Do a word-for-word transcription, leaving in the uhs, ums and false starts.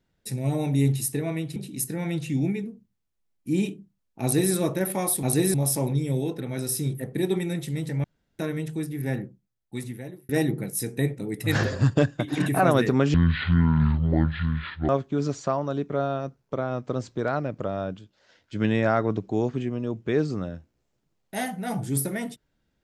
Senão é um ambiente extremamente, extremamente úmido e às vezes eu até faço, às vezes uma sauninha ou outra, mas assim, é predominantemente, é majoritariamente coisa de velho. Coisa de velho, velho, cara, setenta oitenta que curte Ah, não, mas tem fazer. uma gente nova que usa sauna ali pra, pra transpirar, né? Pra di- diminuir a água do corpo, diminuir o peso, né? É, não, justamente.